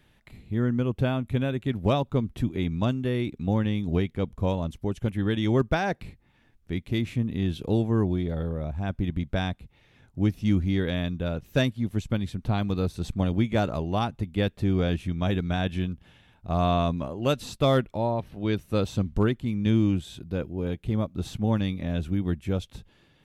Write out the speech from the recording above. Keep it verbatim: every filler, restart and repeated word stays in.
Here in Middletown, Connecticut. Welcome to a Monday morning wake-up call on Sports Country Radio. We're back. Vacation is over. We are uh, happy to be back with you here, and uh, thank you for spending some time with us this morning. We got a lot to get to, as you might imagine. Um, let's start off with uh, some breaking news that uh, came up this morning as we were just